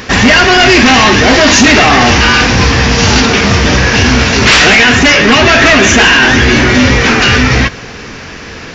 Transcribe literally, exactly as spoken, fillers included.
Siamo alla vita, l'omicidio! Ragazzi, nuova corsa!